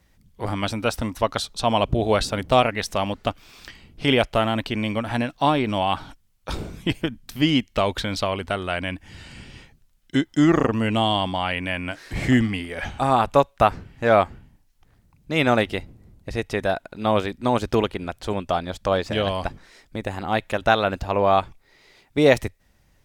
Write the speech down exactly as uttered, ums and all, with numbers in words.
Onhan mä sen tästä nyt vaikka samalla puhuessani tarkistaa, mutta hiljattain ainakin niin kuin hänen ainoa twiittauksensa oli tällainen y- yrmynaamainen hymiö. Ah, totta, joo. Niin olikin. Ja sitten siitä nousi, nousi tulkinnat suuntaan jos toiseen, joo. Että mitä hän Aikkel tällä nyt haluaa viestittää.